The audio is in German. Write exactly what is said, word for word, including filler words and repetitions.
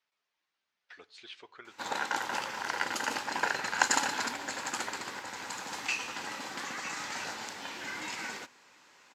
Plötzlich verkündet sie